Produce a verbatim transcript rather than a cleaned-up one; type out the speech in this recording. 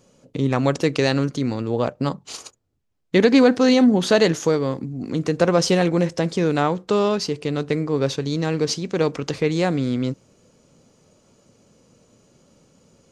Y la muerte queda en último lugar, ¿no? Yo creo que igual podríamos usar el fuego, mm, intentar vaciar algún estanque de un auto, si es que no tengo gasolina o algo así, pero protegería mi, mi